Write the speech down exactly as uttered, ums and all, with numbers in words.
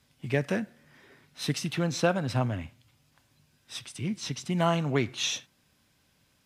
You get that? sixty-two and seven is how many? sixty-eight, sixty-nine weeks.